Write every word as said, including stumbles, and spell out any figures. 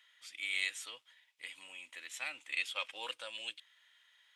y eso es muy interesante, eso aporta mucho